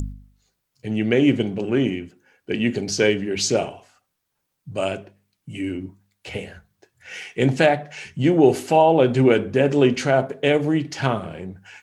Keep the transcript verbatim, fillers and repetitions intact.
And you may even believe that you can save yourself, but you can't. In fact, you will fall into a deadly trap every time